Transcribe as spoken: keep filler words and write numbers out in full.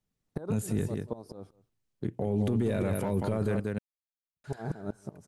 Nasıl ya? Sponsor. Oldu bir ara Falcao dönemi.